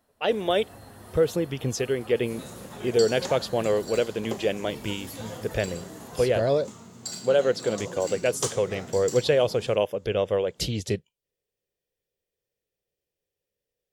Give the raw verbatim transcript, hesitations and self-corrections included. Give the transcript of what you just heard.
I might personally be considering getting either an Xbox One or whatever the new gen might be, depending. But yeah, Scarlet? Whatever it's going to be called. Like, that's the code name for it, which they also showed off a bit of or like teased it